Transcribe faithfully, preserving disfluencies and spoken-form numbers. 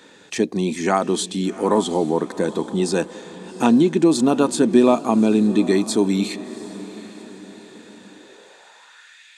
četných žádostí o rozhovor k této knize a nikdo z nadace Billa a Melindy Gatesových